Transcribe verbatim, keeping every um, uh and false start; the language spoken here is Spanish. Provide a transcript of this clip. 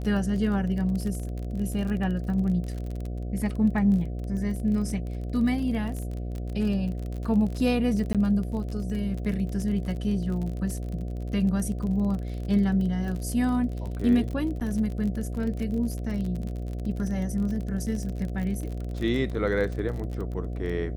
te vas a llevar, digamos, es, de ese regalo tan bonito, esa compañía. Entonces, no sé, tú me dirás eh, cómo quieres. Yo te mando fotos de perritos ahorita que yo pues tengo así como en la mira de adopción. Okay. Y me cuentas, me cuentas cuál te gusta y, y pues ahí hacemos el proceso, ¿te parece? Sí, te lo agradecería mucho porque